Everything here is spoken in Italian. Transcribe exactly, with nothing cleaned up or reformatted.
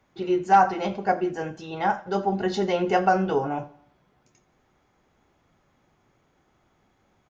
utilizzato in epoca bizantina dopo un precedente abbandono.